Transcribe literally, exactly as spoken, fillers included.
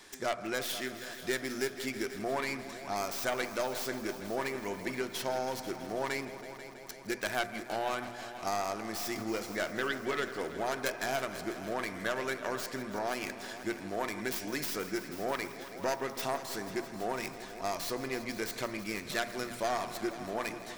God bless you. Debbie Lipke, good morning. Uh, Sally Dawson, good morning. Rovita Charles, good morning. Good to have you on. Uh, let me see who else we got. Mary Whitaker, Wanda Adams, good morning. Marilyn Erskine Bryant, good morning. Miss Lisa, good morning. Barbara Thompson, good morning. Uh, so many of you that's coming in. Jacqueline Fobbs, good morning.